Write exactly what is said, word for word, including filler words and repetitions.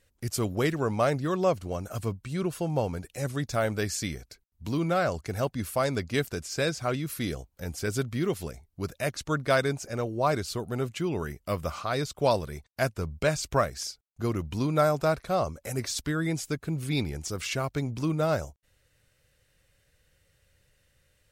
It's a way to remind your loved one of a beautiful moment every time they see it. Blue Nile can help you find the gift that says how you feel and says it beautifully, with expert guidance and a wide assortment of jewelry of the highest quality at the best price. Go to Blue Nile dot com and experience the convenience of shopping Blue Nile.